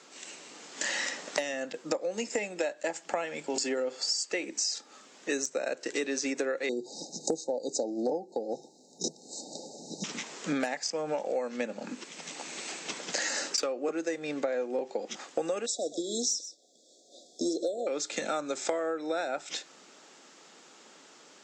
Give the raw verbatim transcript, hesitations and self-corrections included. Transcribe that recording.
And the only thing that f prime equals zero states is that it is either a, first of all, it's a local maximum or minimum. So what do they mean by a local? Well, notice how these, these arrows can, on the far left